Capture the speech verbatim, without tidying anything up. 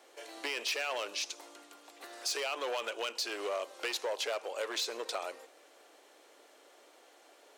being challenged. See, I'm the one that went to uh, Baseball Chapel every single time.